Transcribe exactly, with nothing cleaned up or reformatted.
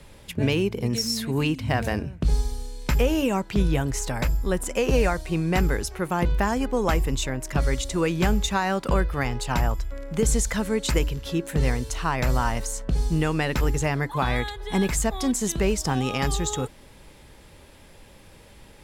Made in sweet heaven. A A R P Young Start lets A A R P members provide valuable life insurance coverage to a young child or grandchild. This is coverage they can keep for their entire lives. No medical exam required, and acceptance is based on the answers to a